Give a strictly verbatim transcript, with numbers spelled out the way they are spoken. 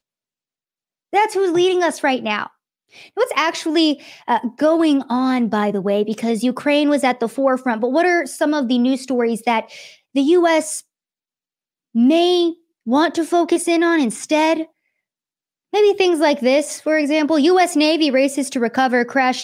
That's who's leading us right now. What's actually uh, going on, by the way, because Ukraine was at the forefront, but what are some of the news stories that the U S may want to focus in on instead? Maybe things like this, for example, U S Navy races to recover crashed